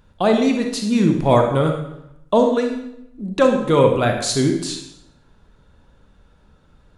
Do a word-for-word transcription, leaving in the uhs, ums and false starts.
I leave it to you, partner. Only don't go a black suit.